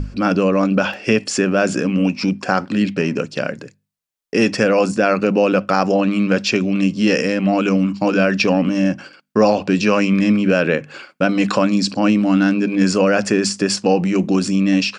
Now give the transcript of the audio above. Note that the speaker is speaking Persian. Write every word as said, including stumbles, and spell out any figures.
مداران به حفظ وضع موجود تقلیل پیدا کرده. اعتراض در قبال قوانین و چگونگی اعمال اونها در جامعه راه به جایی نمیبره و مکانیزم‌هایی مانند نظارت استصوابی و گزینش